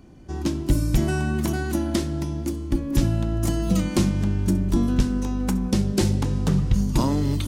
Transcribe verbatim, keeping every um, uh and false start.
Entre